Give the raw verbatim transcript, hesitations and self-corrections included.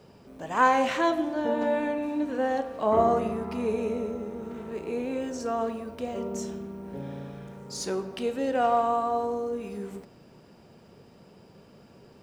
But I have learned that all you give is all you get. So give it all you've got.